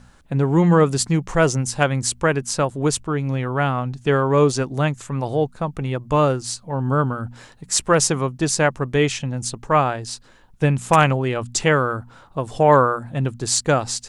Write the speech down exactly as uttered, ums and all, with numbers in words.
and the rumor of this new presence having spread itself whisperingly around, there arose at length from the whole company a buzz or murmur, expressive of disapprobation and surprise, then finally of terror, of horror, and of disgust.